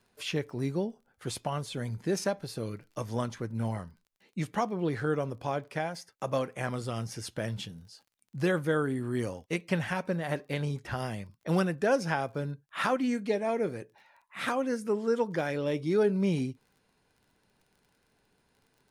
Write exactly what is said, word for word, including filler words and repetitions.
Schick Legal for sponsoring this episode of Lunch with Norm. You've probably heard on the podcast about Amazon suspensions. They're very real. It can happen at any time. And when it does happen, how do you get out of it? How does the little guy like you and me